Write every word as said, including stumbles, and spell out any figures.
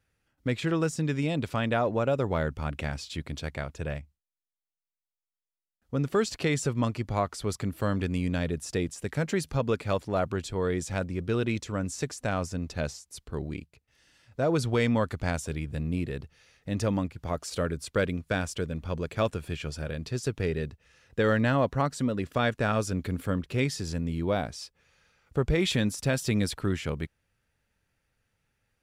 Make sure to listen to the end to find out what other Wired podcasts you can check out today. When the first case of monkeypox was confirmed in the United States, the country's public health laboratories had the ability to run six thousand tests per week. That was way more capacity than needed. Until monkeypox started spreading faster than public health officials had anticipated, there are now approximately five thousand confirmed cases in the U S. For patients, testing is crucial because